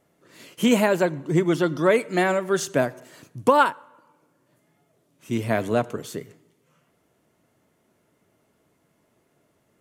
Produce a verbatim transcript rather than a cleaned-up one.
He, has a, he was a great man of respect, but he had leprosy.